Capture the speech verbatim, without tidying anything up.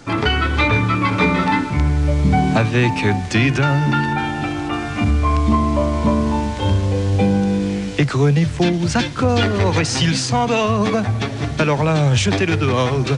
Avec dédain égrenez vos accords, et s'il s'endort, alors là, jetez-le dehors.